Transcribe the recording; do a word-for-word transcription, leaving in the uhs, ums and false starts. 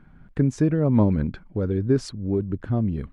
Consider a moment whether this would become you.